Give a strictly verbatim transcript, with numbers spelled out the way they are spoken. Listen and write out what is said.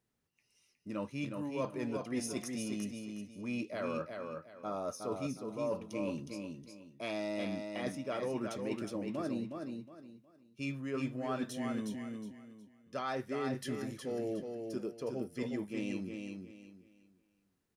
You know, he you know, grew he up grew in the three sixty Wii era, era. Uh, so uh, he so loved games. games. And, and as he got as older he got to make his own money, money, he really he wanted, really wanted to, to dive, dive into the whole to the to whole video game, game